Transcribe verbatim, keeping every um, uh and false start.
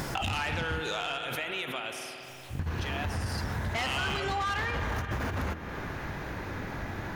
Uh, either uh, of any of us. Jess. Ever uh, win the lottery?